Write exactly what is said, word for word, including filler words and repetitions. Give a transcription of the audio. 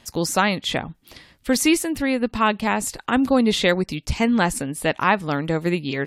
School Science Show. For season three of the podcast, I'm going to share with you ten lessons that I've learned over the years